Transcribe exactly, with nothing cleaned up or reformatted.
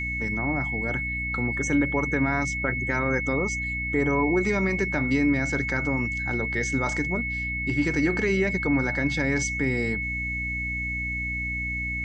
¿no? A jugar, como que es el deporte más practicado de todos, pero últimamente también me he acercado a lo que es el básquetbol y fíjate, yo creía que como la cancha es eh,